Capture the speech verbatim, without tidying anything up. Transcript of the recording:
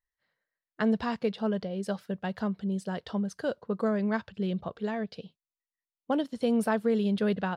And the package holidays offered by companies like Thomas Cook were growing rapidly in popularity. One of the things I've really enjoyed about